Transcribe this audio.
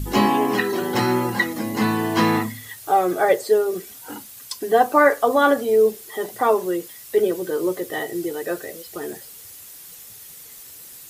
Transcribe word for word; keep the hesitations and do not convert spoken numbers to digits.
Um, alright, so that part, a lot of you have probably been able to look at that and be like, okay, he's playing this.